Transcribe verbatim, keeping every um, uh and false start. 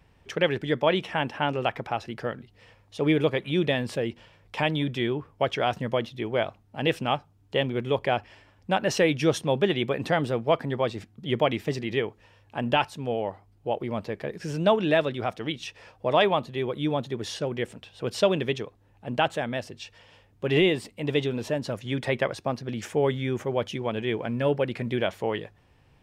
whatever it is, but your body can't handle that capacity currently. So we would look at you then and say, can you do what you're asking your body to do well? And if not, then we would look at not necessarily just mobility, but in terms of what can your body, your body physically do. And that's more what we want to, because there's no level you have to reach. What I want to do, what you want to do is so different. So it's so individual, and that's our message. But it is individual in the sense of you take that responsibility for you, for what you want to do, and nobody can do that for you.